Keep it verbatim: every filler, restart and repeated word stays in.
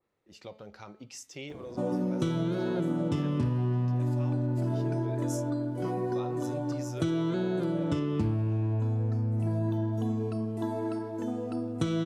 Ich glaube, dann kam X T oder sowas. Ich weiß nicht. Die Erfahrung, die ich hin will, ist, irgendwann sind diese